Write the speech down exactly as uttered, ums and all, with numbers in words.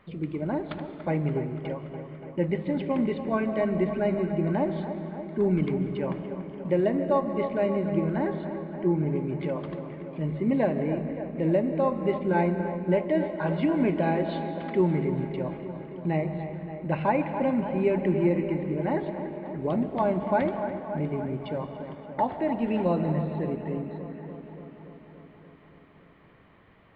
to be given as five millimeter. The distance from this point and this line is given as two millimeter. The length of this line is given as two millimeter. Then similarly, the length of this line, let us assume it as two millimeter. Next, the height from here to here, it is given as one point five millimeter. After giving all the necessary things,